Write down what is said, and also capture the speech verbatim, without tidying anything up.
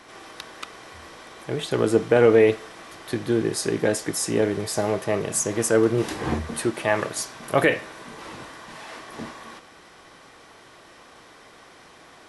I wish there was a better way to do this so you guys could see everything simultaneous. I guess I would need two cameras. Okay.